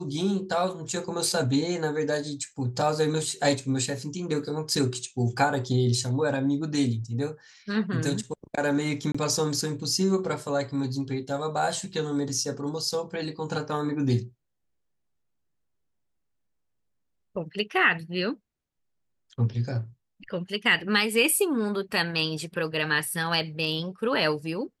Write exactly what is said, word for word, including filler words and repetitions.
login e tal, não tinha como eu saber, na verdade, tipo, tal, aí meu, aí, tipo, meu chefe entendeu o que aconteceu, que, tipo, o cara que ele chamou era amigo dele, entendeu? Então, Uhum. tipo, o cara meio que me passou uma missão impossível para falar que meu desempenho estava baixo, que eu não merecia a promoção, para ele contratar um amigo dele. Complicado, viu? Complicado. Complicado. Mas esse mundo também de programação é bem cruel, viu?